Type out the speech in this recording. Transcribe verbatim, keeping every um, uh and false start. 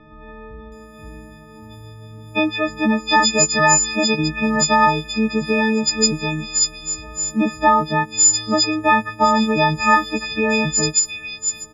Interest in nostalgic activity can reside due to various reasons. Nostalgia, looking back fondly on past experiences.